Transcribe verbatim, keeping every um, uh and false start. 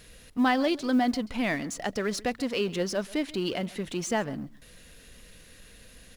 My late lamented parents at the respective ages of fifty and fifty-seven.